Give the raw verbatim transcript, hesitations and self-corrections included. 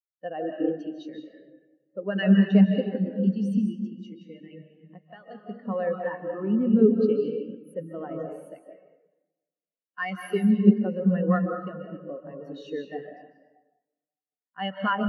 that I would be a teacher. But when I was rejected from the P G C E teacher training, I felt like the colour of that green emoji symbolises sick. I assumed because of my work with young people, I was a sure bet. I applied